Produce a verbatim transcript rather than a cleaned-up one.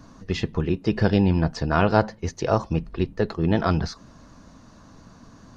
lesbische Politikerin im Nationalrat ist sie auch Mitglied der Grünen Andersrum.